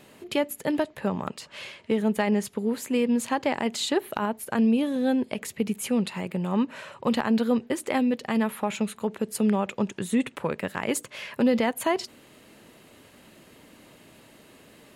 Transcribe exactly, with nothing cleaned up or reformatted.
und jetzt in Bad Pyrmont. Während seines Berufslebens hat er als Schiffarzt an mehreren Expeditionen teilgenommen. Unter anderem ist er mit einer Forschungsgruppe zum Nord- und Südpol gereist und in der Zeit